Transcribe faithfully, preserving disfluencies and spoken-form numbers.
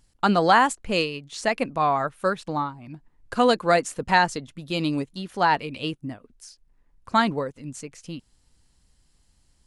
On the last page, second bar, first line, Kullak writes the passage beginning with E-flat in eighth notes, Klindworth in sixteenth.